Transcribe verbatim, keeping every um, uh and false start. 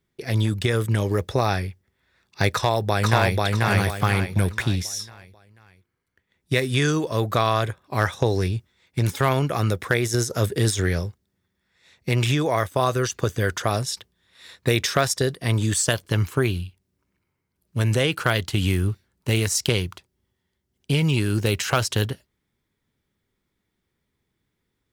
and you give no reply. I call by call night, by night, I find night, no night, peace. Night, night, night, night. Yet you, O God, are holy, enthroned on the praises of Israel. In you our fathers put their trust. They trusted, and you set them free. When they cried to you, they escaped. In you they trusted,